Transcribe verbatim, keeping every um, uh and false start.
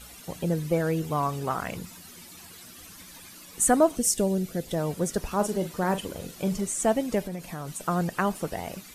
in a very long line. Some of the stolen crypto was deposited gradually into seven different accounts on Alphabay,